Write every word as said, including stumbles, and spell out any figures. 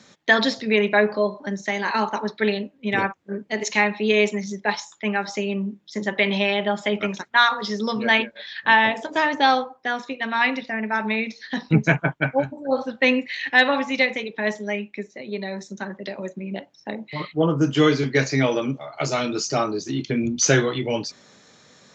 they'll just be really vocal and say like, oh, that was brilliant. You know, yeah. I've been at this care home for years and this is the best thing I've seen since I've been here. They'll say things like that, which is lovely. Yeah, yeah. Uh, sometimes they'll they'll speak their mind if they're in a bad mood. All sorts of things. Um, obviously, don't take it personally because, you know, sometimes they don't always mean it. So one of the joys of getting older, as I understand, is that you can say what you want